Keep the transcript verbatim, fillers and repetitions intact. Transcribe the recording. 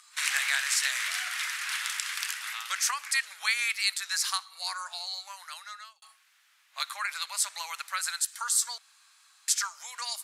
I gotta say. But Trump didn't wade into this hot water all alone. Oh, no, no. According to the whistleblower, the president's personal Mister Rudolph